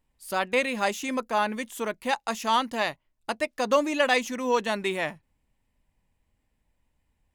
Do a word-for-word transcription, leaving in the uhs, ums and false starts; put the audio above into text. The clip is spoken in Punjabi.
ਸਾਡੇ ਰਿਹਾਇਸ਼ੀ ਮਕਾਨ ਵਿੱਚ ਸੁਰੱਖਿਆ ਅਸ਼ਾਂਤ ਹੈ ਅਤੇ ਕਦੋਂ ਵੀ ਲੜਾਈ ਸ਼ੁਰੂ ਹੋ ਜਾਂਦੀ ਹੈ।